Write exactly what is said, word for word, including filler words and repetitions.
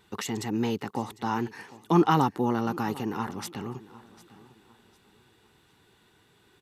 hyökkäyksensä meitä kohtaan on alapuolella kaiken arvostelun.